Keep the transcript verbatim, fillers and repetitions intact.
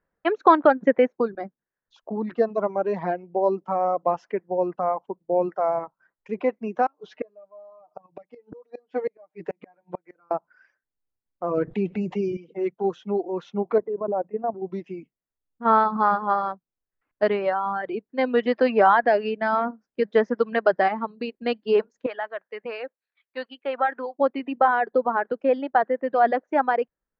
Games कौन कौन से थे स्कूल में? स्कूल के अंदर हमारे हैंडबॉल था, बास्केटबॉल था, फुटबॉल था, क्रिकेट नहीं था। उसके अलावा अ, बाकी इंडोर गेम्स में भी काफ़ी थे, कैरम वगैरह, अ, टीटी थी, एक वो स्नू स्नूकर टेबल आती है ना, वो भी थी। हाँ हाँ हाँ। अरे यार, इतने मुझे तो याद आ गई ना कि जैसे तुमने बताया हम भी इतने गेम्स खेला करते थे, क्योंकि कई बार धूप होती थी बाहर, तो बाहर तो खेल नहीं पाते थे, तो अलग से हमारे